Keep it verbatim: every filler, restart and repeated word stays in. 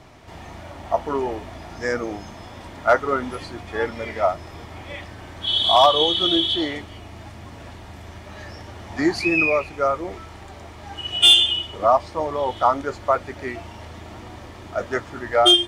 అప్పుడు నేను agro industry చైర్మన్గా ఆ రోజు నుంచి డి శ్రీనివాస్ గారు రాష్ట్రంలో కాంగ్రెస్ పార్టీకి అధ్యక్షుడిగా